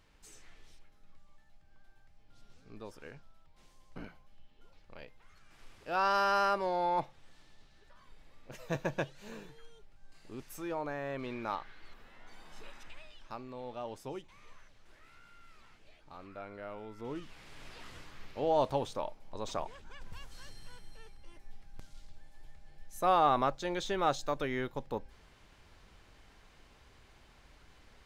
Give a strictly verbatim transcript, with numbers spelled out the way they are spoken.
どうする？はい。あーもう打つよねみんな。反応が遅い。判断が遅い。おお、倒した。あざした。さあマッチングしましたということ